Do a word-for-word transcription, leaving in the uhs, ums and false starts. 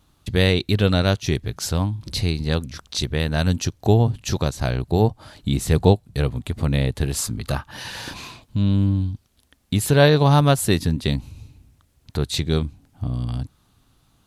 집에 일어나라 주의 백성 최인혁 육 집에 나는 죽고 주가 살고 이 세 곡 여러분께 보내드렸습니다. 음, 이스라엘과 하마스의 전쟁 또 지금 어,